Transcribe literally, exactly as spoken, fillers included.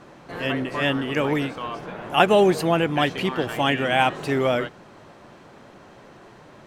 And, and you know, we, I've always wanted my People Finder app to uh,